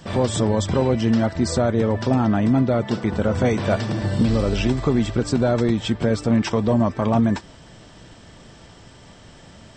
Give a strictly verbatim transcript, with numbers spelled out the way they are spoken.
Kosovo o sprovođenju Ahtisarijevog plana i mandatu Petera Fejta. Milorad Živković, predsjedavajući predstavničkog doma parlamenta.